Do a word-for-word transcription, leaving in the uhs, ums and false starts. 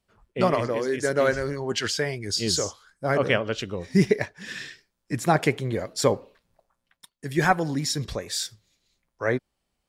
No, no, no. It's, no, it's, no what you're saying is, is so. I, okay, I'll let you go. Yeah. It's not kicking you out. So if you have a lease in place, right?